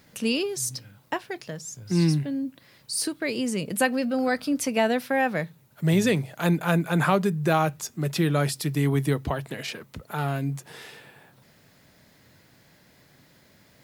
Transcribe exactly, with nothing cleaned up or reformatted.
at least yeah. effortless. Yes. It's mm. just been super easy. It's like we've been working together forever. Amazing. And and and how did that materialize today with your partnership? And